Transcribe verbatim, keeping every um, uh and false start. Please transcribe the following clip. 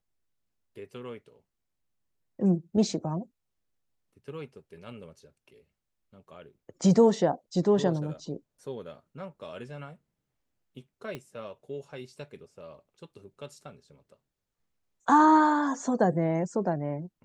デトロイト。うん、ミシガン。デトロイトって何の町だっけ？なんかある？自動車、自動車の町。そうだ。なんかあれじゃない？一回さ、荒廃したけどさ、ちょっと復活したんでしょ、また。ああ、そうだね、そうだね。